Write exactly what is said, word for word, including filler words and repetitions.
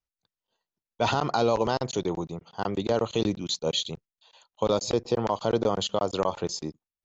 به هم علاقمند شده بودیم. همدیگر رو خیلی دوست داشتیم. خلاصه ترم آخر دانشگاه از راه رسید.